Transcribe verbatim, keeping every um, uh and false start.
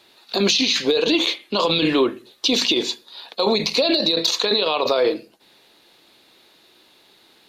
Amcic berrik neɣ mellul, kifkif, awi-d kan ad yeṭṭef kan iɣerdayen.